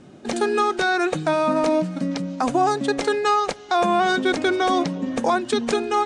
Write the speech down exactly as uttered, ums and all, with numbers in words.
To know that I love you. I want you to know, I want you to know, want you to know.